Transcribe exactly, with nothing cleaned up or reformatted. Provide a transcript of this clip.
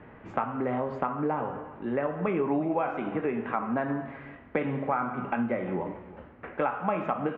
ซ้ำแล้วซ้ำเล่าแล้วไม่รู้ว่าสิ่งที่ตัวเองทำนั้นเป็นความผิดอันใหญ่หลวงกลับไม่สำนึก